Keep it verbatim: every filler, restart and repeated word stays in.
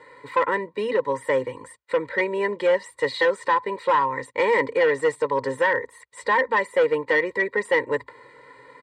For unbeatable savings, from premium gifts to show-stopping flowers and irresistible desserts, start by saving thirty-three percent with